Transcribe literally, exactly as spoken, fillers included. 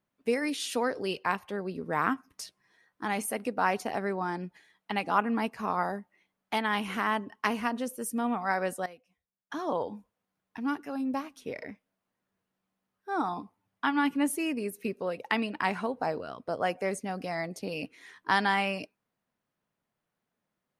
very shortly after we wrapped and I said goodbye to everyone and I got in my car and I had, I had just this moment where I was like, oh, I'm not going back here. Oh, I'm not going to see these people. Like, I mean, I hope I will, but like, there's no guarantee. And I,